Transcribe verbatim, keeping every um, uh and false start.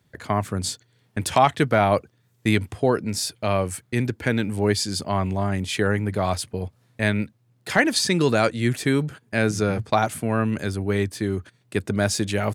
a conference and talked about the importance of independent voices online sharing the gospel, and kind of singled out YouTube as a platform, as a way to get the message out